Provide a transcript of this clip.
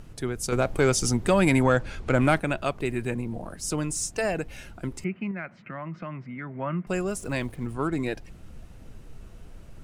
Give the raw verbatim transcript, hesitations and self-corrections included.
to it, so that playlist isn't going anywhere, but I'm not going to update it anymore. So instead, I'm taking that Strong Songs Year One playlist and I am converting it